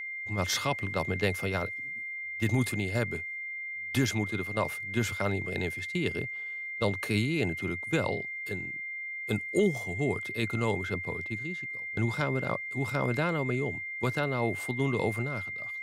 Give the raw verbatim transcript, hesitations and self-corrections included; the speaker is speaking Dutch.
maatschappelijk dat men denkt van ja, dit moeten we niet hebben. Dus we moeten er vanaf. Dus we gaan er niet meer in investeren. Dan creëer je natuurlijk wel een, een ongehoord economisch en politiek risico. En hoe gaan we daar, hoe gaan we daar nou mee om? Wordt daar nou voldoende over nagedacht?